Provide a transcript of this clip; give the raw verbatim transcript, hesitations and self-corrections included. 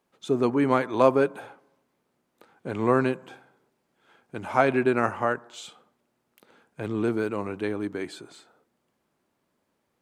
so that we might love it and learn it and hide it in our hearts and live it on a daily basis.